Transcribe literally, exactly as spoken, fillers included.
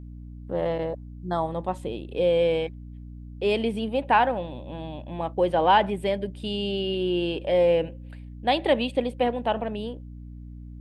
É, não, não passei. É, eles inventaram um- um- uma coisa lá dizendo que é, na entrevista eles perguntaram pra mim